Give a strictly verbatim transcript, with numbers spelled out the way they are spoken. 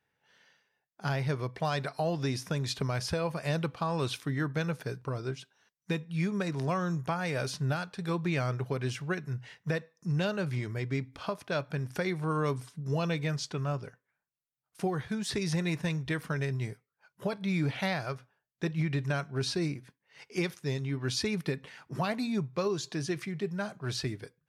I have applied all these things to myself and Apollos for your benefit, brothers, that you may learn by us not to go beyond what is written, that none of you may be puffed up in favor of one against another. For who sees anything different in you? What do you have that you did not receive? If then you received it, why do you boast as if you did not receive it?